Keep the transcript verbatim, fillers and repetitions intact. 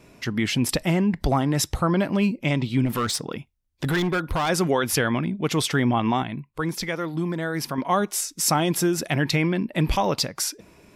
contributions to end blindness permanently and universally. The Greenberg Prize Award Ceremony, which will stream online, brings together luminaries from arts, sciences, entertainment, and politics